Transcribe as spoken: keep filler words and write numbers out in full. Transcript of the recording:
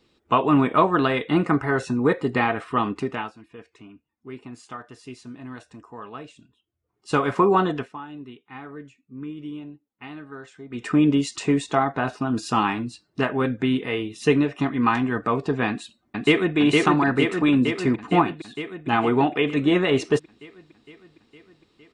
But when we overlay it in comparison with the data from two thousand fifteen, we can start to see some interesting correlations. So if we wanted to find the average median anniversary between these two Star of Bethlehem signs, that would be a significant reminder of both events. It would be it somewhere would be, between the two points. Now we won't be able to give a specific